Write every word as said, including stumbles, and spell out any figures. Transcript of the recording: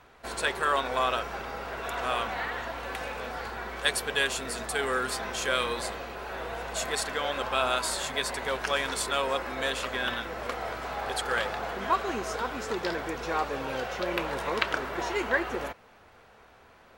To take her on a lot of um, expeditions and tours and shows. She gets to go on the bus. She gets to go play in the snow up in Michigan, and it's great. And Buckley's obviously done a good job in uh, training her vocally, but she did great today.